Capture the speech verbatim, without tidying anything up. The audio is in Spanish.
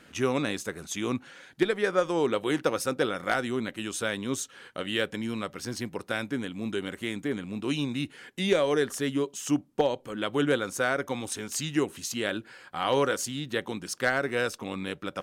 John a esta canción ya le había dado la vuelta bastante a la radio en aquellos años, había tenido una presencia importante en el mundo emergente, en el mundo indie, y ahora el sello Sub Pop la vuelve a lanzar como sencillo oficial, ahora sí, ya con descargas, con eh, plataformas